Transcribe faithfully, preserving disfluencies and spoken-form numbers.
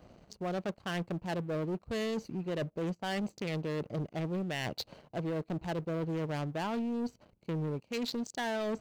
It's one-of-a-kind compatibility quiz. You get a baseline standard in every match of your compatibility around values, communication styles,